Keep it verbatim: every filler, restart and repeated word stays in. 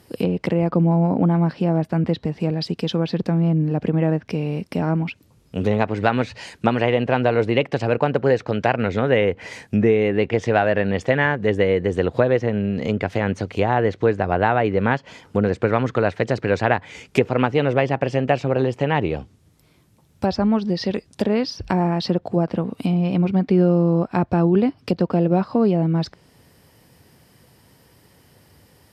eh, crea como una magia bastante especial, así que eso va a ser también la primera vez que, que hagamos. Venga, pues vamos, vamos a ir entrando a los directos, a ver cuánto puedes contarnos, ¿no? De, de, de qué se va a ver en escena, desde, desde el jueves en, en Café Antxokia, después Daba Daba y demás. Bueno, después vamos con las fechas, pero Sara, ¿qué formación os vais a presentar sobre el escenario? Pasamos de ser tres a ser cuatro. Eh, hemos metido a Paule, que toca el bajo, y además